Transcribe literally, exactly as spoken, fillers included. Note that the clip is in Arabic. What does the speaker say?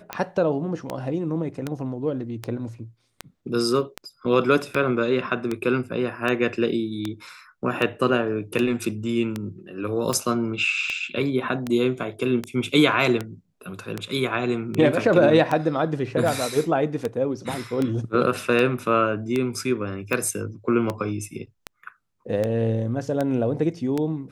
حتى لو هم مش مؤهلين ان هم يتكلموا في الموضوع اللي بيتكلموا فيه. بالظبط، هو دلوقتي فعلا بقى اي حد بيتكلم في اي حاجة تلاقي واحد طالع بيتكلم في الدين اللي هو اصلا مش اي حد ينفع يتكلم فيه، مش اي عالم. انت متخيل؟ مش اي عالم يا ينفع باشا بقى اي يتكلم. حد معدي في الشارع بقى بيطلع يدي فتاوي صباح الفل. فاهم؟ فدي مصيبة يعني، كارثة بكل المقاييس يعني. آه مثلا لو انت جيت يوم